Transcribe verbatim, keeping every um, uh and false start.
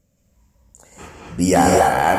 Biar